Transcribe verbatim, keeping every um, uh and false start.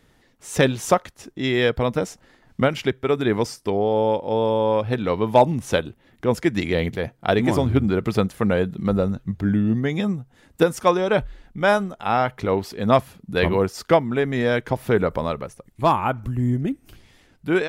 Selvsagt, i parentes, men slipper å drive og stå og helle over vann selv. Ganske digg egentlig. Er ikke sånn hundre prosent fornøyd med den bloomingen den skal gjøre, men er close enough. Det går skammelig mye kaffe i løpet av en arbeidsdag. Hva er blooming? Du,